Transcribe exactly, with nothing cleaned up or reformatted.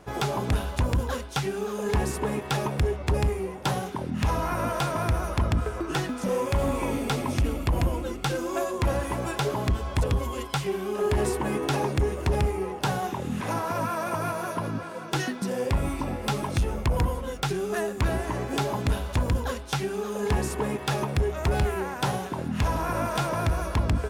Wanna do with you, let's make every day a holiday. You wanna do it, baby. Wanna do with you, let's make every day a holiday. What you wanna do it, baby. Wanna do with you, let's make every day a holiday.